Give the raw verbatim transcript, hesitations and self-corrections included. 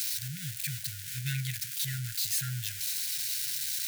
京都のアバンギルド木屋町三条